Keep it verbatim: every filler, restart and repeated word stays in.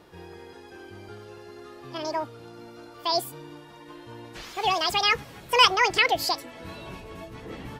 And an eagle face. That'd be really nice right now. Some of that no encounter shit.